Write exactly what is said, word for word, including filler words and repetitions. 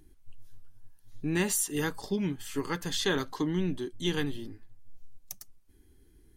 Ness et Akroum furent rattachés à la commune de Heerenveen.